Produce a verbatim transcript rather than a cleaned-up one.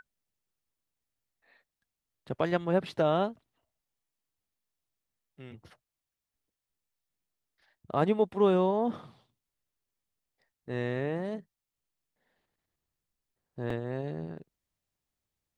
자, 빨리 한번 합시다. 음. 아니, 못 불어요. 네. 네.